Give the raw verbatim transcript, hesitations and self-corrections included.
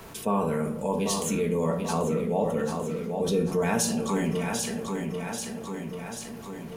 father of August Theodore Albert Walther was a brass and iron caster.